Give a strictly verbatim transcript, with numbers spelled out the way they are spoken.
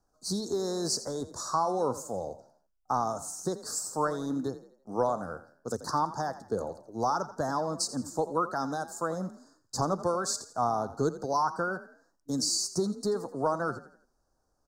He is a powerful, uh, thick-framed runner with a compact build. A lot of balance and footwork on that frame. Ton of burst, uh, good blocker, instinctive runner